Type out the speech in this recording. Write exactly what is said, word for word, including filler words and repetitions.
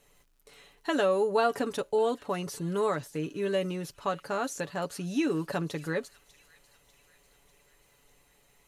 Hello, welcome to All Points North, the Ula News podcast that helps you come to grips